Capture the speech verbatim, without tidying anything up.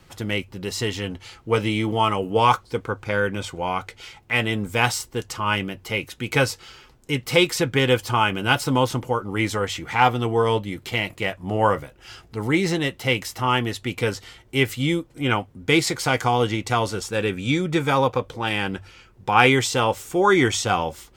to make the decision whether you want to walk the preparedness walk and invest the time it takes, because it takes a bit of time, and that's the most important resource you have in the world. You can't get more of it. The reason it takes time is because if you, you know, basic psychology tells us that if you develop a plan by yourself for yourself,